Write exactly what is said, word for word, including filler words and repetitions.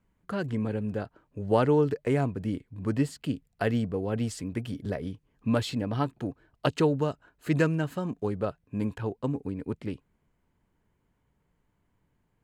ꯒꯤ ꯃꯔꯝꯗ ꯋꯥꯔꯣꯜ ꯑꯌꯥꯝꯕꯗꯤ ꯕꯨꯙꯤꯁꯠꯀꯤ ꯑꯔꯤꯕ ꯋꯥꯔꯤꯁꯤꯡꯗꯒꯤ ꯂꯥꯛꯏ, ꯃꯁꯤꯅ ꯃꯍꯥꯛꯄꯨ ꯑꯆꯧꯕ ꯐꯤꯗꯝꯅꯐꯝ ꯑꯣꯏꯕ ꯅꯤꯡꯊꯧ ꯑꯃ ꯑꯣꯏꯅ ꯎꯠꯂꯤ꯫